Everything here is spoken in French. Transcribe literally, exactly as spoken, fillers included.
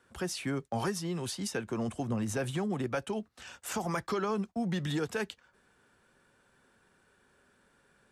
précieux, en résine aussi, celles que l'on trouve dans les avions ou les bateaux, format colonne ou bibliothèque.